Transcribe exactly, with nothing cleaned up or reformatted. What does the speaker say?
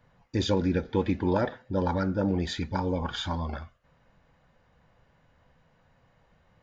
És el director titular de la Banda Municipal de Barcelona.